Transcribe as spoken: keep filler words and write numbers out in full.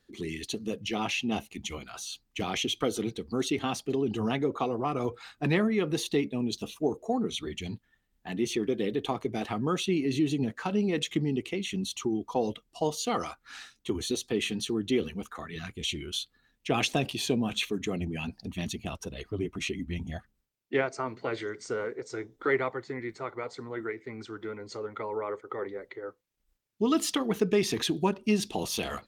Pleased that Josh Neff can join us. Josh is president of Mercy Hospital in Durango, Colorado, an area of the state known as the Four Corners region, and he's here today to talk about how Mercy is using a cutting-edge communications tool called Pulsera to assist patients who are dealing with cardiac issues. Josh, thank you so much for joining me on Advancing Health today. Really appreciate you being here. Yeah, Tom, pleasure. It's a, it's a great opportunity to talk about some really great things we're doing in Southern Colorado for cardiac care. Well, let's start with the basics. What is Pulsera?